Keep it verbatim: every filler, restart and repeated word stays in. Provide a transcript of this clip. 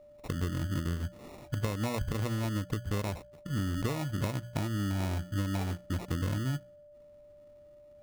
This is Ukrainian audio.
Да, мало програмування тут раз. Да, да, там нема нещодавно.